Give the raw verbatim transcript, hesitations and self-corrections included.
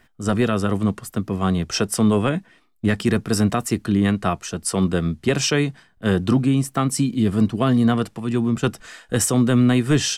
zawiera zarówno postępowanie przedsądowe, jak i reprezentację klienta przed sądem pierwszej, drugiej instancji i ewentualnie nawet powiedziałbym przed Sądem Najwyższym.